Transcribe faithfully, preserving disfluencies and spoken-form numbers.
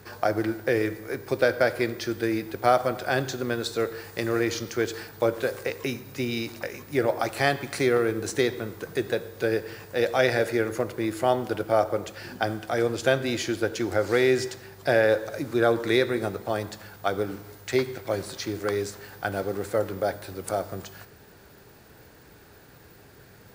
I will uh, put that back into the department and to the Minister in relation to it. But uh, the, you know, I can't be clearer in the statement that uh, I have here in front of me from the department, and I understand the issues that you have raised. Uh, without labouring on the point, I will take the points that you have raised and I will refer them back to the department